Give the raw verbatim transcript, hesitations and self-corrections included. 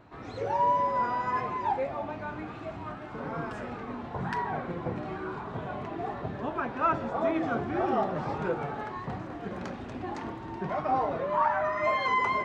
Oh my gosh, it's deja vu!